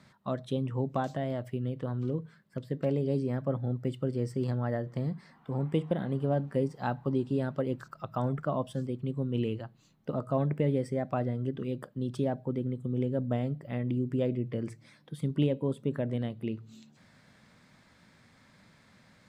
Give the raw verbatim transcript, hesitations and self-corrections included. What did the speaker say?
और चेंज हो पाता है या फिर नहीं। तो हम लोग सबसे पहले गाइज यहाँ पर होम पेज पर जैसे ही हम आ जाते हैं तो होम पेज पर आने के बाद गाइज आपको देखिए यहाँ पर एक अकाउंट का ऑप्शन देखने को मिलेगा। तो अकाउंट पे जैसे आप आ जाएंगे तो एक नीचे आपको देखने को मिलेगा बैंक एंड यूपीआई डिटेल्स। तो सिंपली आपको उस पर कर देना है क्लिक।